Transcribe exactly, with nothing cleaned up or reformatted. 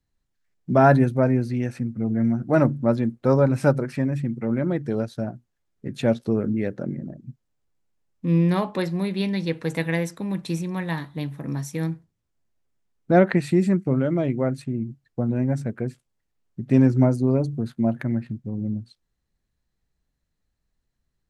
Varios, varios días sin problema. Bueno, más bien todas las atracciones sin problema y te vas a echar todo el día también ahí. No, pues muy bien, oye, pues te agradezco muchísimo la, la información. Claro que sí, sin problema. Igual si cuando vengas acá, si tienes más dudas, pues márcame sin problemas.